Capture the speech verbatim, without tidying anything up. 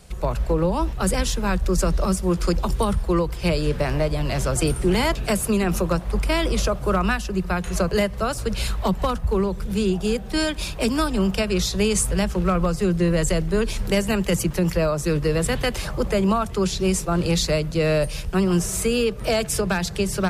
Parkoló. Az első változat az volt, hogy a parkolók helyében legyen ez az épület. Ezt mi nem fogadtuk el, és akkor a második változat lett az, hogy a parkolók végétől egy nagyon kevés részt lefoglalva a zöldövezetből, de ez nem teszi tönkre a zöldövezetet. Ott egy martós rész van, és egy nagyon szép egyszobás, kétszobás